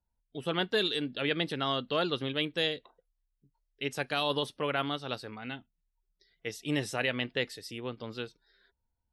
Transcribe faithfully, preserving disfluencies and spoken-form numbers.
usualmente el, en, había mencionado todo el dos mil veinte he sacado dos programas a la semana. Es innecesariamente excesivo, entonces